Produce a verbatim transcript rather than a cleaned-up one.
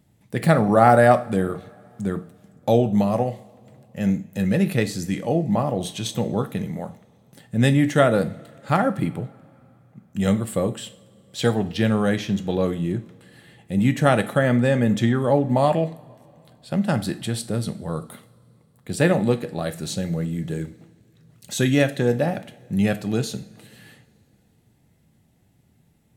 They kind of ride out their their old model, and in many cases, the old models just don't work anymore. And then you try to hire people, younger folks, several generations below you, and you try to cram them into your old model. Sometimes it just doesn't work because they don't look at life the same way you do. So you have to adapt and you have to listen.